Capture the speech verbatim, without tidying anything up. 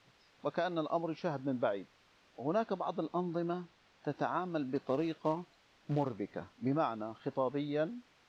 وكأن الأمر يشاهد من بعيد. وهناك بعض الأنظمة تتعامل بطريقة مربكة، بمعنى خطابيا